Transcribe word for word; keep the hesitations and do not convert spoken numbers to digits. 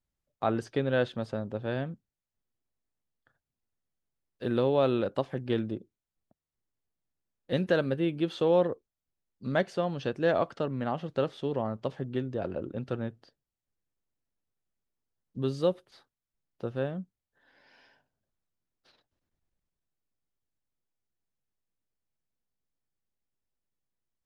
على السكين راش مثلا، انت فاهم؟ اللي هو الطفح الجلدي. انت لما تيجي تجيب صور ماكسيموم مش هتلاقي اكتر من عشرة آلاف صورة عن الطفح الجلدي على الانترنت. بالظبط. انت فاهم؟